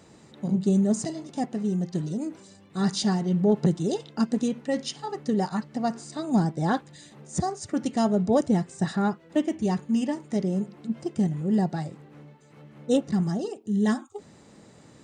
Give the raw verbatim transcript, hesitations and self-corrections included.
ඔහුගේ නොසැලෙන කැපවීම තුළින් ආචාර්ය බෝපගේ අපගේ ප්‍රජාව තුළ අර්ථවත් සංවාදයක්, සංස්කෘතික අවබෝධයක් සහ ප්‍රගතියක් නිරන්තරයෙන් ඉටි කරනු ලබයි. ඒ තමයි ලං